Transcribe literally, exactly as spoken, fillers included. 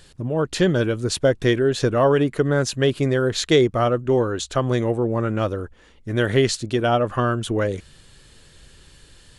The more timid of the spectators had already commenced making their escape out of doors, tumbling over one another, in their haste to get out of harm's way.